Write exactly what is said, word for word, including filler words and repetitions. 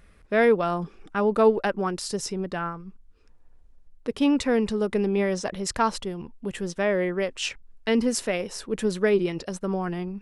Very well, I will go at once to see Madame. The king turned to look in the mirrors at his costume, which was very rich, and his face, which was radiant as the morning.